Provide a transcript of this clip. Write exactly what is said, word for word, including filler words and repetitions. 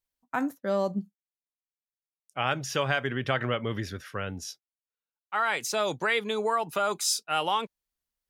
I'm thrilled. I'm so happy to be talking about movies with friends. All right, so Brave New World, folks. Uh, long